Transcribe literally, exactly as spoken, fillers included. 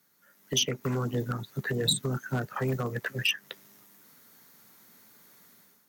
به شکل معجزه‌آسا تجسم خردهای رابطه باشد.